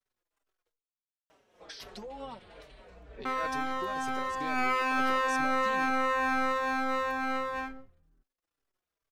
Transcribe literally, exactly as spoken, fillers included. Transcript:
Что? Я отвлеклась от разглядывания бокала с мартини.